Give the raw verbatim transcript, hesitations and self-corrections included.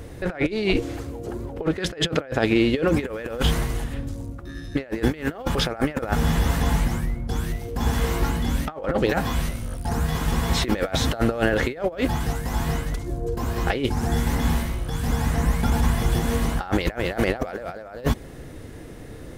Aquí. ¿Por qué estáis otra vez aquí? Yo no quiero veros. Mira, diez mil, ¿no? Pues a la mierda. Ah, bueno, mira. Si me vas dando energía, guay. Ahí. Ah, mira, mira, mira. Vale, vale, vale.